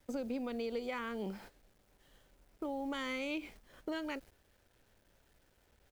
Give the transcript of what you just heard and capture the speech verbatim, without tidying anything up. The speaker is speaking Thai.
สื่อพิมพ์วันนี้หรือยังรู้ไหมเรื่องนั้น